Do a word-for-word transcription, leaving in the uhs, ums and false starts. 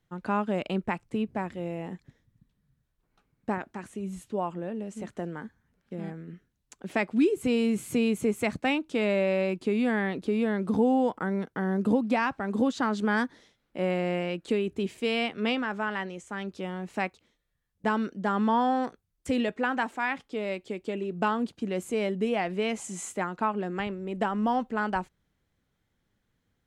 encore euh, impactée par, euh, par, par ces histoires-là, là, mm. certainement. Mm. Euh, fait que oui, c'est, c'est, c'est certain que, qu'il y a eu un, qu'il y a eu un, gros, un, un gros gap, un gros changement euh, qui a été fait même avant l'année cinq. Hein. Fait que dans, dans mon... Tu sais, le plan d'affaires que, que, que les banques puis le C L D avaient, c'était encore le même. Mais dans mon plan d'affaires,